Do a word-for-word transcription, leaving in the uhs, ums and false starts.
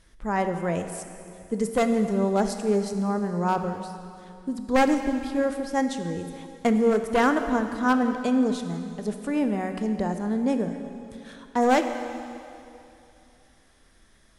Pride of race, the descendant of illustrious Norman robbers, whose blood has been pure for centuries, and who looks down upon common Englishmen as a free American does on a nigger. I like